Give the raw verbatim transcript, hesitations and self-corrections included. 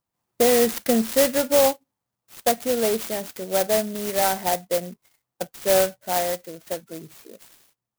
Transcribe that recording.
There is considerable speculation as to whether Mira had been observed prior to Fabricius.